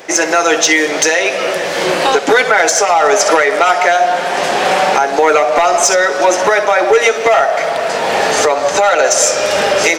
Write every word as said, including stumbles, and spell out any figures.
It's another June day. The broodmare sire is Grey Maca, and Moyloch Bouncer was bred by William Burke from Thurles in